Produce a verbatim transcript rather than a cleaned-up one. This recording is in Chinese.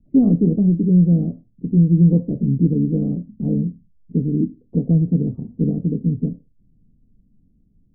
最好是我当时就跟一个就跟一个英国本地的一个白人，就是跟我关系特别好，就聊这个进修。